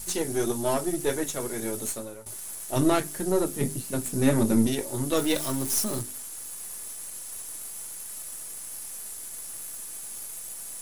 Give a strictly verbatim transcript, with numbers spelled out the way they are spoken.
çeviriyordu. Mavi bir deve çeviriyordu sanırım. Onun hakkında da pek bir şey hatırlayamadım. Bir, onu da bir anlatsana.